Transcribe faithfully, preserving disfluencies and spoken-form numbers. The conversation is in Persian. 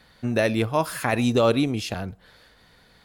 صندلی‌ها خریداری میشن.